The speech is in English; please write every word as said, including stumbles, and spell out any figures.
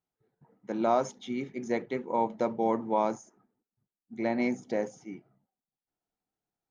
The last chief executive of the board was Glenys Stacey.